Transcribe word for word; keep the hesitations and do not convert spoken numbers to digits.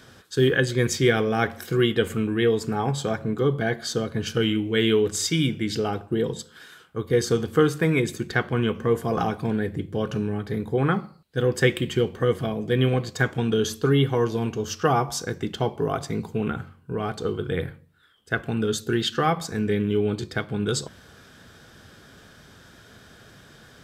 So as you can see, I logged three different reels now. So I can go back so I can show you where you'll see these logged reels. Okay, so the first thing is to tap on your profile icon at the bottom right hand corner. That'll take you to your profile. Then you want to tap on those three horizontal stripes at the top right hand corner, right over there. Tap on those three stripes and then you'll want to tap on this.